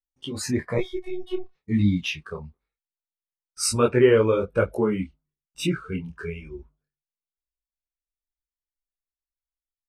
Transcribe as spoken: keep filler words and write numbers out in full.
слегка хитреньким личиком. Смотрела такой тихонькою.